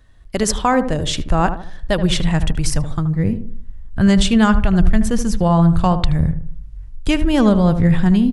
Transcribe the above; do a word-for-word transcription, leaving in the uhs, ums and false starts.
It is hard, though, she thought, that we should have to be so hungry. And then she knocked on the princess's wall and called to her, "Give me a little of your honey."